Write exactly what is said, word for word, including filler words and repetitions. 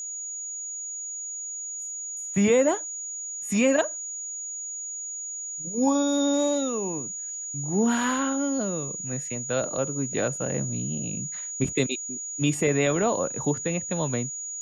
¿Sí era? ¿Sí era? ¡Wow! ¡Wow! Me siento orgulloso de mí. Viste, mi, mi cerebro justo en este momento